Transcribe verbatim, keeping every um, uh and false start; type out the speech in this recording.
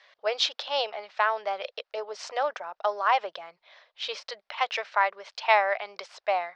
When she came and found that it, it was Snowdrop alive again, she stood petrified with terror and despair.